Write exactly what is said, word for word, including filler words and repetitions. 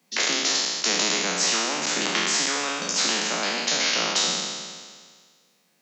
Delegation für die Beziehungen zu den Vereinigten Staaten.